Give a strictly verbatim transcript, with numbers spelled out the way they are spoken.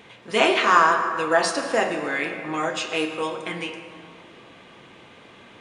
They have the rest of February, March, April, and the